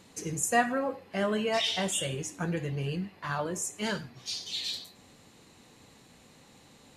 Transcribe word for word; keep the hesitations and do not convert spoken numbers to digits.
in several Elia essays under the name Alice M.